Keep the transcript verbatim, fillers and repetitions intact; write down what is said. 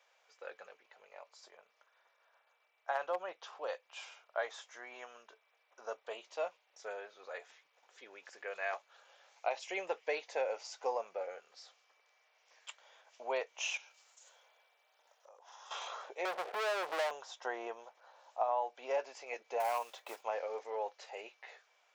because they're going to be coming out soon. And on my Twitch, I streamed the beta, so this was like a few weeks ago now. I streamed the beta of Skull and Bones, which is a very long stream. I'll be editing it down to give my overall take